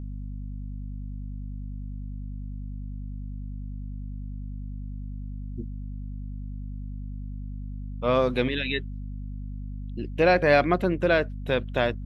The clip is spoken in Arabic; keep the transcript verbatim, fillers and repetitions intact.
اه، جميلة جدا. طلعت هي عامة، طلعت بتاعت